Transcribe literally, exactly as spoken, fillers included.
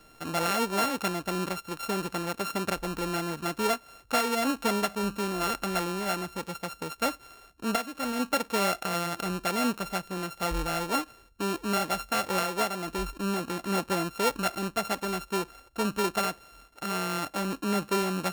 de l'aigua i que no tenim restriccions i que nosaltres sempre complim la normativa, creiem que hem de continuar en la línia de no fer aquestes festes, bàsicament perquè eh, entenem que s'ha de fer un estalvi d'aigua i no gastar l'aigua ara mateix no, no ho podem fer. Hem passat un estiu complicat eh, on no podíem gastar